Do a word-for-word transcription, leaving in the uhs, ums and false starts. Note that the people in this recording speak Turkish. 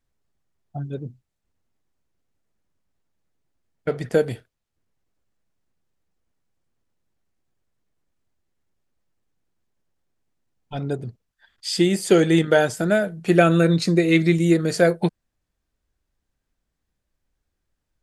Anladım. Tabii tabii. Anladım. Şeyi söyleyeyim ben sana. Planların içinde evliliği mesela